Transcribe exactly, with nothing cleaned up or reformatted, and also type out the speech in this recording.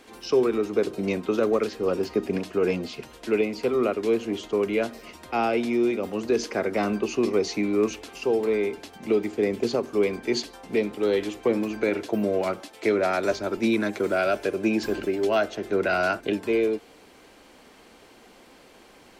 sobre los vertimientos de aguas residuales que tiene Florencia. Florencia a lo largo de su historia ha ido, digamos, descargando sus residuos sobre los diferentes afluentes. Dentro de ellos podemos ver como Quebrada la Sardina, Quebrada la Perdiz, el río Hacha, Quebrada el Dedo.